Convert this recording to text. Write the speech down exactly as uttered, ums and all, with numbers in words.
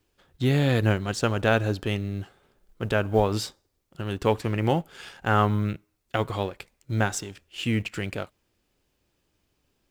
Yeah, no, my so my dad has been, my dad was, I don't really talk to him anymore. Um, alcoholic, massive, huge drinker.